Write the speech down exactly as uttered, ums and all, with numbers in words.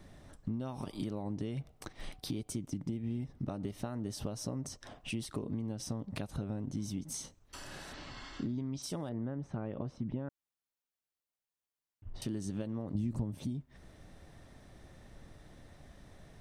nord-irlandais qui était du début bah, des fins des soixante jusqu'au dix-neuf cent quatre-vingt-dix-huit. L'émission elle-même s'arrête aussi bien sur les événements du conflit